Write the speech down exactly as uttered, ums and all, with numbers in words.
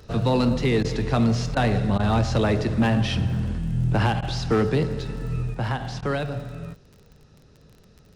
for volunteers to come and stay at my isolated mansion, perhaps for a bit, perhaps forever.